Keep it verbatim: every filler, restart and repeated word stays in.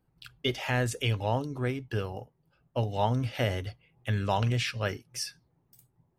It has a long grey bill, a long head and longish legs.